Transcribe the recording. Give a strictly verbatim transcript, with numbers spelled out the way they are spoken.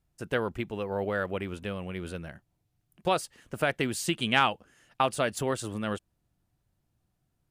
that there were people that were aware of what he was doing when he was in there. Plus, the fact that he was seeking out outside sources when there was